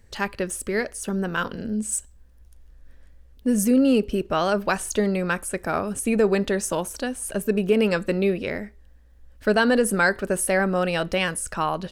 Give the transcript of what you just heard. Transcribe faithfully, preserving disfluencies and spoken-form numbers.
protective spirits from the mountains. The Zuni people of western New Mexico see the winter solstice as the beginning of the new year. For them, it is marked with a ceremonial dance called